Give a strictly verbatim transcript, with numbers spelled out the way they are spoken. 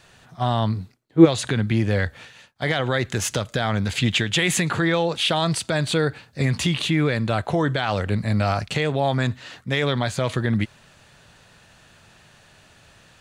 Um, who else is going to be there? I got to write this stuff down in the future. Jason Creel, Sean Spencer, and T Q, and uh, Corey Ballard, and, and uh, Caleb Wallman, Naylor, myself are going to be